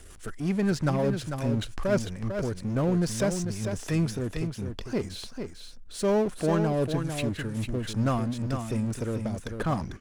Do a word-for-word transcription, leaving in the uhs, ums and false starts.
For even as knowledge of things present imports no necessity into things that are taking place, so foreknowledge of the future imports none into things that are about to come.